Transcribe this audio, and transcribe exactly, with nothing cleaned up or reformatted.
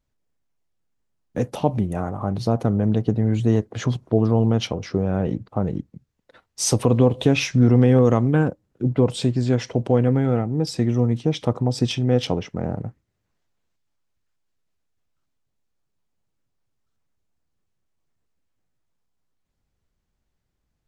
E tabii yani hani zaten memleketin yüzde yetmişi futbolcu olmaya çalışıyor ya. Hani sıfır dört yaş yürümeyi öğrenme, dört sekiz yaş top oynamayı öğrenme, sekiz on iki yaş takıma seçilmeye çalışma yani.